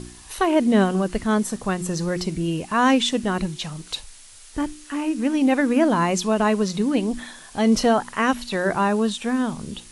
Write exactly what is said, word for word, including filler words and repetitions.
If I had known what the consequences were to be, I should not have jumped. But I really never realized what I was doing until after I was drowned.